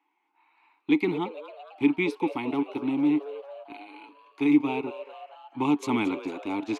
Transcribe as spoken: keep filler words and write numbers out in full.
लेकिन हाँ, फिर भी इसको फाइंड आउट करने में अ, कई बार बहुत समय लग जाता है और जिस